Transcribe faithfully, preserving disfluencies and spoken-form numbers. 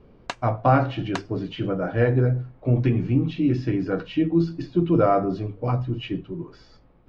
A parte dispositiva da regra contém vinte e seis artigos estruturados em quatro títulos.